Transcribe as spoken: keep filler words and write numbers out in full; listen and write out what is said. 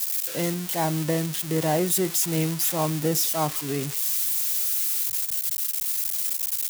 in Camden derives its name from this parkway.